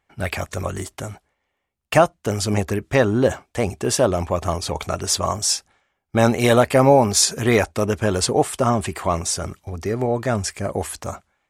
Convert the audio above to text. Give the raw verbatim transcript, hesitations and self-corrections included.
när katten var liten. Katten, som heter Pelle, tänkte sällan på att han saknade svans. Men elaka Måns retade Pelle så ofta han fick chansen, och det var ganska ofta.